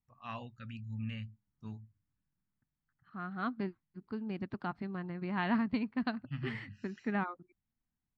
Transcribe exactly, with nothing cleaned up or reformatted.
तो आओ कभी घूमने तो। हाँ हाँ बिल्कुल, मेरे तो काफी मन है बिहार आने का। बिल्कुल आऊंगी।